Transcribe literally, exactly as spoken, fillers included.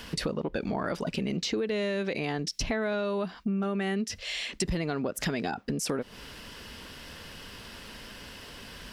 to a little bit more of like an intuitive and tarot moment, depending on what's coming up and sort of